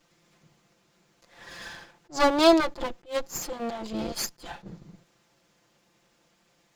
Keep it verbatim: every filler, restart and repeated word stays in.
Замена трапеции на весте.